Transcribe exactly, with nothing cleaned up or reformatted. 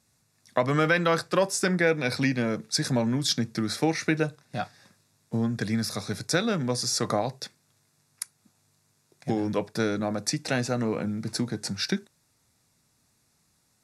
Aber wir wollen euch trotzdem gerne einen kleinen, sicher mal einen Ausschnitt daraus vorspielen. Ja. Und der Linus kann ein bisschen erzählen, um was es so geht. Genau. Und ob der Name Zeitreise auch noch einen Bezug hat zum Stück.